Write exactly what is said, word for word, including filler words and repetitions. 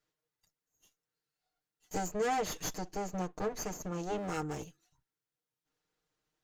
Ты знаешь, что ты знакомься с моей мамой?